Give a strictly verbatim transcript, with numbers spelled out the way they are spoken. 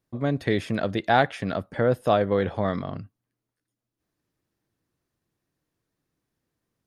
augmentation of the action of parathyroid hormone.